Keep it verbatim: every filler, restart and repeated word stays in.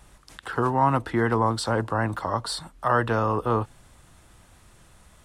Kirwan appeared alongside Brian Cox, Ardell O.